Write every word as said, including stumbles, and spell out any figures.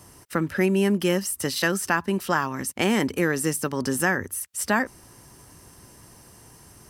From premium gifts to show-stopping flowers and irresistible desserts, start